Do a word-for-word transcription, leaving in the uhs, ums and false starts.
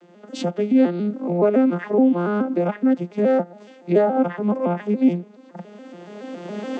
شقيا ولا محروما برحمتك يا أرحم الراحمين.